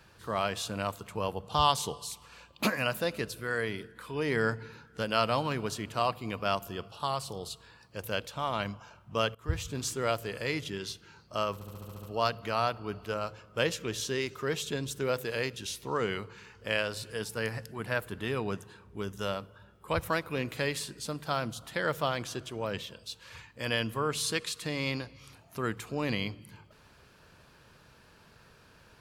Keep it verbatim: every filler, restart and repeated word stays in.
Christ sent out the twelve apostles. And I think it's very clear that not only was he talking about the apostles at that time, but Christians throughout the ages of what God would uh, basically see Christians throughout the ages through as as they would have to deal with, with uh, quite frankly, in case sometimes terrifying situations. And in verse sixteen through twenty,